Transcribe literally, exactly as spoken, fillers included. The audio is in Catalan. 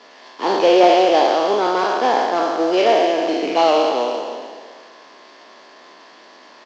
en què hi haguera alguna marca que em poguera identificar del tot.